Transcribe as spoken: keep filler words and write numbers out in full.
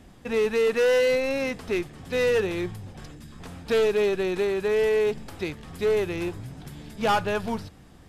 Jadę wóz